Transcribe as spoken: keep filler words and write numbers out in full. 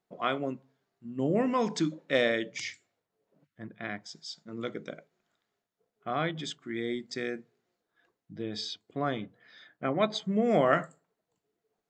I want normal to edge and axis. And look at that. I just created this plane. Now what's more,